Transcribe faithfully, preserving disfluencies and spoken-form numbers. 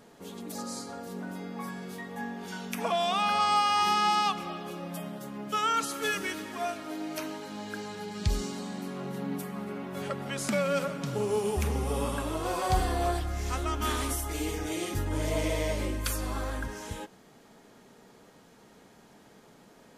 Jesus. Oh, the Spirit one. Help me say, oh, oh, my spirit waits on